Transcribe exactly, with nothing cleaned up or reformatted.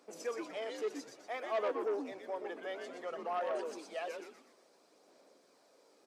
silly antics, and other cool, informative things, you can go to Mario and C E S.